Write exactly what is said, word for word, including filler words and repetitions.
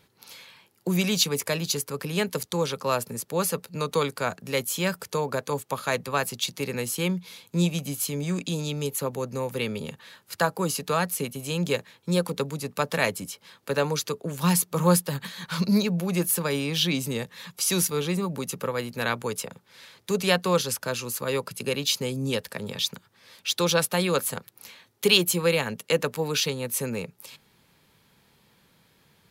Увеличивать количество клиентов тоже классный способ, но только для тех, кто готов пахать двадцать четыре на семь, не видеть семью и не иметь свободного времени. В такой ситуации эти деньги некуда будет потратить, потому что у вас просто не будет своей жизни. Всю свою жизнь вы будете проводить на работе. Тут я тоже скажу свое категоричное «нет», конечно. Что же остается? Третий вариант — это повышение цены.